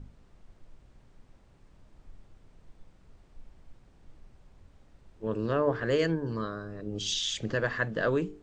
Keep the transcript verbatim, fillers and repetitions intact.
والله وحاليا ما يعني مش متابع حد قوي.